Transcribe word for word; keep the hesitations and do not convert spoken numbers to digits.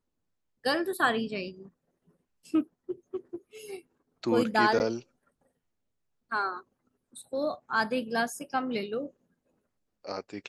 गल तो सारी ही जाएगी। कोई तूर की दाल। दाल। हाँ, उसको आधे गिलास से कम ले लो। आधे